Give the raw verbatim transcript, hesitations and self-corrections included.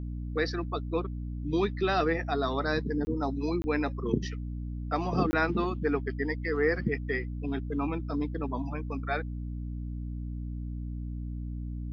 puede ser un factor muy clave a la hora de tener una muy buena producción. Estamos hablando de lo que tiene que ver este, con el fenómeno también que nos vamos a encontrar